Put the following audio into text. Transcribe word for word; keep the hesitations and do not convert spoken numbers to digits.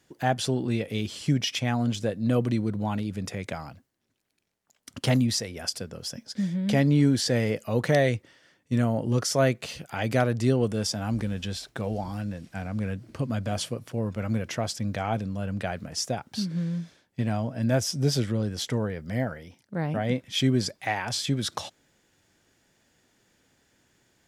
absolutely a huge challenge that nobody would want to even take on. Can you say yes to those things? Mm-hmm. Can you say, okay, you know, it looks like I got to deal with this and I'm going to just go on and, and I'm going to put my best foot forward, but I'm going to trust in God and let him guide my steps. Mm-hmm. You know, and that's, this is really the story of Mary, right? Right. She was asked, she was called